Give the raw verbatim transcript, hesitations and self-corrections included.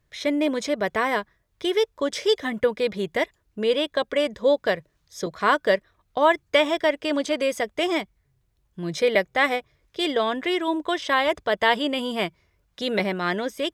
Reception ने मुझे बताया कि वे कुछ ही घंटों के भीतर मेरे कपड़े धोकर, सुखाकर और तह करके मुझे दे सकते हैं। मुझे लगता है कि लॉन्ड्री रूम को शायद पता ही नहीं है कि मेहमानों से